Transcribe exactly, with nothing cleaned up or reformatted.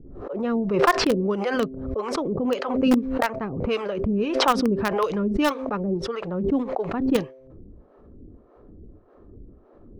nhau về phát triển nguồn nhân lực, ứng dụng công nghệ thông tin đang tạo thêm lợi thế cho du lịch Hà Nội nói riêng và ngành du lịch nói chung cùng phát triển.